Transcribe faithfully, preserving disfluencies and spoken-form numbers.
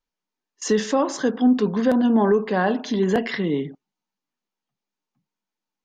Ces forces répondent au gouvernement local qui les a créées.